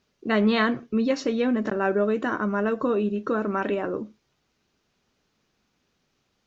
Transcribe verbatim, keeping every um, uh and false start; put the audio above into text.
Gainean, mila seiehun eta laurogeita hamalauko hiriko armarria du.